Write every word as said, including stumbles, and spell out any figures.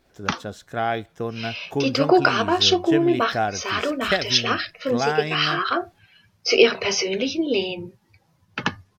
Charles Crichton, die Tokugawa-Shogun machten Sado nach der Schlacht von Sekigahara zu ihrem persönlichen Lehen.